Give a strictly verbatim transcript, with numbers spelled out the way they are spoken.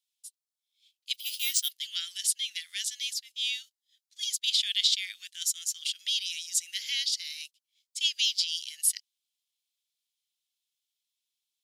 If you hear something while listening that resonates with you, please be sure to share it with us on social media using the hashtag T V G Insight.